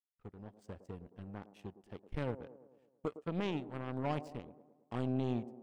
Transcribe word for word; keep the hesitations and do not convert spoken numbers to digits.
put an offset in, and that should take care of it. But for me, when I'm writing, I need